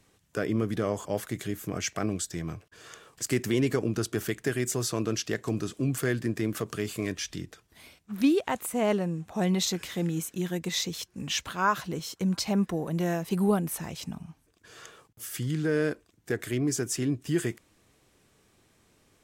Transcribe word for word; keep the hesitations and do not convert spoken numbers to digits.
da immer wieder auch aufgegriffen als Spannungsthema. Es geht weniger um das perfekte Rätsel, sondern stärker um das Umfeld, in dem Verbrechen entsteht. Wie erzählen polnische Krimis ihre Geschichten? Sprachlich, im Tempo, in der Figurenzeichnung? Viele der Krimis erzählen direkt